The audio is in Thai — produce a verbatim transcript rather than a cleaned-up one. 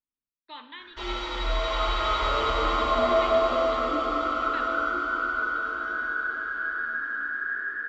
ก่อนหน้านี้ก็